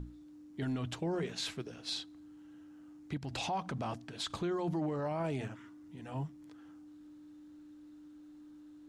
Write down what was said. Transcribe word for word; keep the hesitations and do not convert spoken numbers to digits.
You're notorious for this. People talk about this. Clear over where I am, you know.